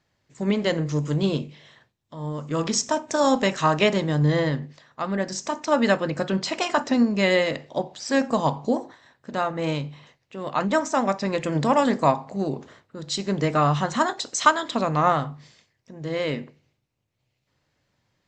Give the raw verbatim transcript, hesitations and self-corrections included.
고민되는 부분이, 어, 여기 스타트업에 가게 되면은 아무래도 스타트업이다 보니까 좀 체계 같은 게 없을 것 같고, 그 다음에 좀 안정성 같은 게 좀 떨어질 것 같고, 그리고 지금 내가 한 사 년, 사 년 차잖아. 근데